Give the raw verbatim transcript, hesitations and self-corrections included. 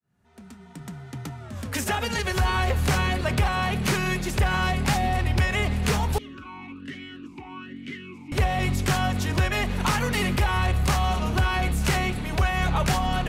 Cause I've been living life right like I could just die any minute. Don't age, country limit. I don't need a guide, follow lights, take me where I want.